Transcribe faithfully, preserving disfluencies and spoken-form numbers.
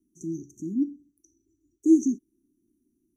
Dodatkiem